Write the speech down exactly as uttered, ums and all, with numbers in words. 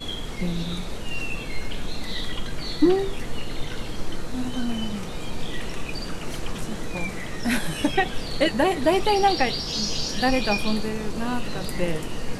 うん、うん、なるほどなるほどえ、だい、だいたいなんか誰と遊んでるなとかって